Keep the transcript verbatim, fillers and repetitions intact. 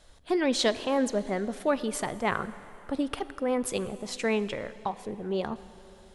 Henry shook hands with him before he sat down, but he kept glancing at the stranger all through the meal.